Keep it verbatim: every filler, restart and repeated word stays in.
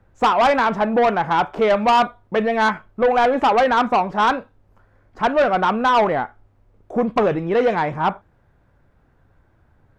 สระว่ายน้ำชั้นบนนะครับเคลมว่าเป็นยังไงโรงแรมที่สระว่ายน้ำสองชั้นชั้นบนกับน้ำเน่าเนี่ยคุณเปิดอย่างนี้ได้ยังไงครับ